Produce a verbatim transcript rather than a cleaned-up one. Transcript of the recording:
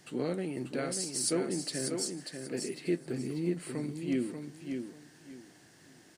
swirling in dust so intense that it hid the moon from view.